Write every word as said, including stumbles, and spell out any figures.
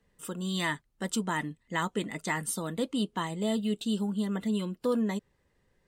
โฟเนียปัจจุบันลาวเป็นอาจารย์สอนได้ปีปลายแล้วอยู่ที่โรงเรียนมัธยมต้นใน